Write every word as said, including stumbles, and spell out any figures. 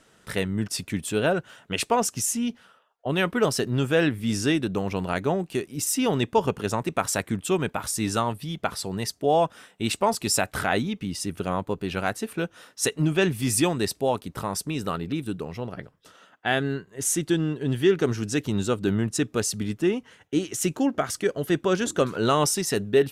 très multiculturel. Mais je pense qu'ici, on est un peu dans cette nouvelle visée de Donjon Dragon, qu'ici, on n'est pas représenté par sa culture, mais par ses envies, par son espoir. Et je pense que ça trahit, puis c'est vraiment pas péjoratif, là, cette nouvelle vision d'espoir qui est transmise dans les livres de Donjon Dragon. Euh, c'est une, une ville, comme je vous disais, qui nous offre de multiples possibilités. Et c'est cool parce qu'on ne fait pas juste comme lancer cette belle